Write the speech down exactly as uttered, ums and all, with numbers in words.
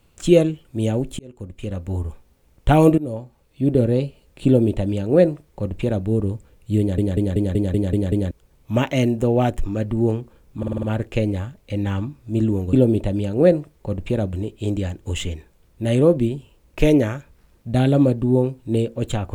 achiel mia auchiel kod piero aboro. Taond no yudore kilomita mia ang'wen kod piero aboro yo nyari nyari nyari nyari nyari nyari nyari nyari. Ma en dho wath maduong' mar Kenya e nam miluongo kilomita mia ang'wen kod piero aboro ni Indian Ocean. Nairobi, Kenya, dala maduong' ne ochako